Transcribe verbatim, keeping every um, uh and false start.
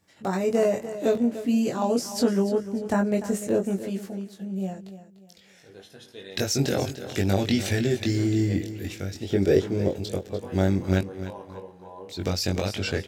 beide irgendwie auszuloten, damit es irgendwie funktioniert. Das sind ja auch genau die Fälle, die, ich weiß nicht in welchem unserer Pod, mein, mein, mein Sebastian Bartoschek,